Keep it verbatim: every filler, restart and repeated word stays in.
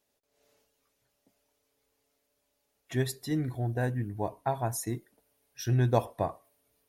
Justin gronda d'une voix harassée: — Je ne dors pas.